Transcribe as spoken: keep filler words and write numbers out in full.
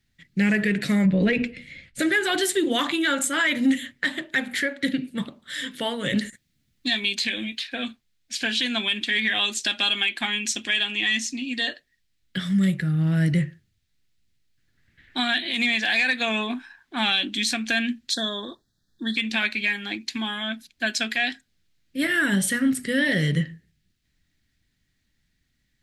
not a good combo. Like sometimes I'll just be walking outside and I've tripped and fallen. Yeah, me too, me too. Especially in the winter here, I'll step out of my car and slip right on the ice and eat it. Oh my God. Uh, anyways, I gotta go uh, do something, so we can talk again like tomorrow if that's okay. Yeah, sounds good.